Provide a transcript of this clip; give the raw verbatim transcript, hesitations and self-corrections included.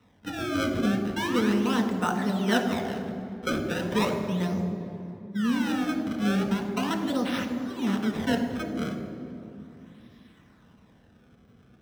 You're right about him, no? What, no? I'm gonna